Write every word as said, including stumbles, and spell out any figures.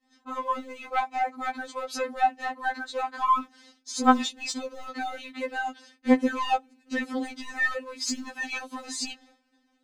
Only Redneck Records website, redneck records dot com. Slash Beast with logo. You can uh, pick them up. Definitely do that. We've seen the video for the scene.